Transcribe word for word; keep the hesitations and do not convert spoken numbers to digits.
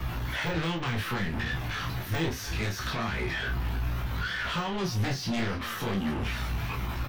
Hello, my friend. This is Clyde. How was this year for you?